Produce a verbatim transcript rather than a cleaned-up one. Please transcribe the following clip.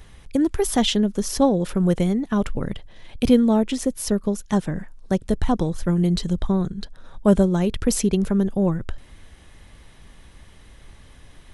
In the procession of the soul from within outward, it enlarges its circles ever, like the pebble thrown into the pond, or the light proceeding from an orb.